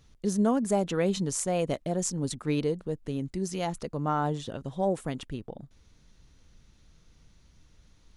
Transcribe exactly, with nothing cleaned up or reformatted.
It is no exaggeration to say that Edison was greeted with the enthusiastic homage of the whole French people.